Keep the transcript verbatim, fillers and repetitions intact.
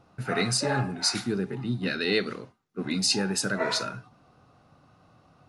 Referencia al municipio de Velilla de Ebro, provincia de Zaragoza.